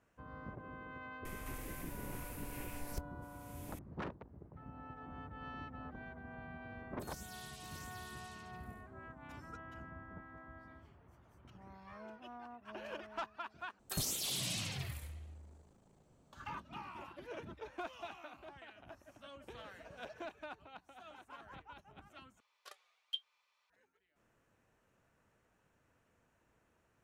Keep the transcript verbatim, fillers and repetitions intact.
I am so sorry. I'm so sorry. I'm so sorry.